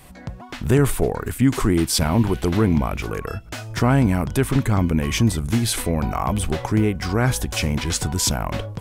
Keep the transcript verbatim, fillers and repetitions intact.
Therefore, if you create sound with the ring modulator, trying out different combinations of these four knobs will create drastic changes to the sound.